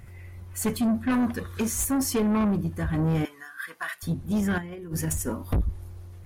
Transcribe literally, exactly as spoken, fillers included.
C'est une plante essentiellement méditerranéenne, répartie d'Israël aux Açores.